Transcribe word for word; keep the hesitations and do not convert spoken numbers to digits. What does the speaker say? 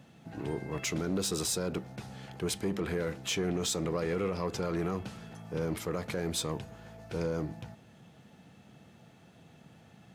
We're tremendous, as I said. There was people here cheering us on the way out of the hotel, you know, um, for that game. So. Um,